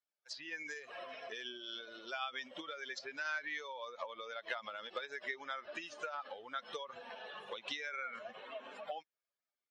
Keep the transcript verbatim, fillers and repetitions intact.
Trasciende el, la aventura del escenario o, o lo de la cámara. Me parece que un artista o un actor, cualquier hombre